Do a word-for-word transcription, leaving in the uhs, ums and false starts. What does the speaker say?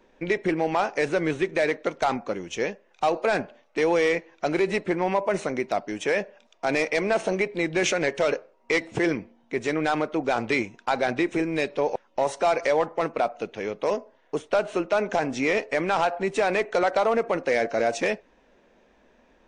હિન્દી ફિલ્મોમાં as a music director કામ કર્યું છે. આ ઉપરાંત તેઓએ અંગ્રેજી ફિલ્મોમાં પણ સંગીત આપ્યું છે અને એમના સંગીત નિર્દેશન હેઠળ એક ફિલ્મ કે જેનું નામ હતું ગાંધી, આ ગાંધી ફિલ્મને તો ઓસ્કાર એવોર્ડ પણ પ્રાપ્ત થયો હતો. ઉસ્તાદ સુલતાન ખાનજીએ એમના હાથ નીચે અનેક કલાકારોને પણ તૈયાર કર્યા છે.